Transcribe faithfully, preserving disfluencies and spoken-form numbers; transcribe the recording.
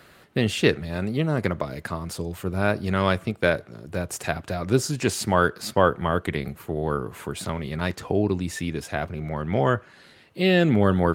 then shit, man, you're not going to buy a console for that. You know, I think that that's tapped out. This is just smart, smart marketing for, for Sony. And I totally see this happening more and more, and more and more